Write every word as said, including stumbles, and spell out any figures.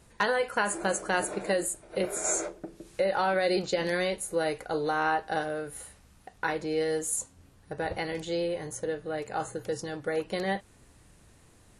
I like Class Plus Class because it's it already generates like a lot of ideas about energy, and sort of like also there's no break in it.